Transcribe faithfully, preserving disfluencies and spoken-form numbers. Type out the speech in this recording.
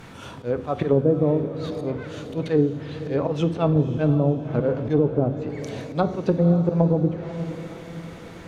papierowego. Tutaj odrzucamy zbędną biurokrację. Nadto te pieniądze mogą być